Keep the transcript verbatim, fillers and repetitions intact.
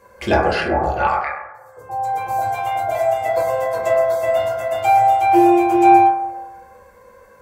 Klappe schlagen.